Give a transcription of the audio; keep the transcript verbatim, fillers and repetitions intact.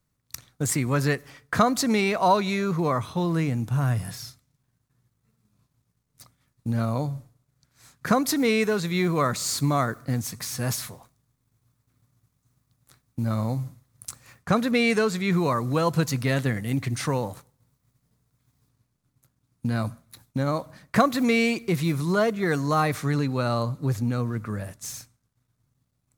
Let's see, was it, come to me, all you who are holy and pious? No. Come to me, those of you who are smart and successful. No. Come to me, those of you who are well put together and in control. No. No. Come to me if you've led your life really well with no regrets.